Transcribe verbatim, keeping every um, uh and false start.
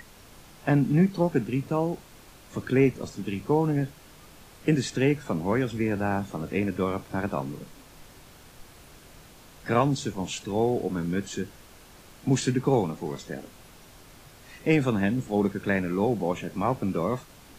En nu trok het drietal, verkleed als de drie koningen, in de streek van Hoyerswerda van het ene dorp naar het andere. Kransen van stro om hun mutsen moesten de kronen voorstellen. Een van hen, vrolijke kleine Lobosch uit Maukendorf,